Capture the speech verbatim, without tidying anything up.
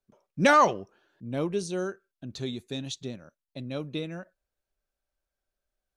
No! No dessert until you finish dinner. And no dinner